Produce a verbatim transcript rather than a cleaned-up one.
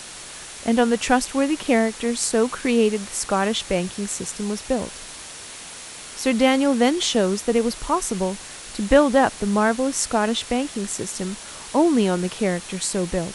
and on the trustworthy character so created the Scottish banking system was built. Sir Daniel then shows that it was possible to build up the marvelous Scottish banking system only on the character so built.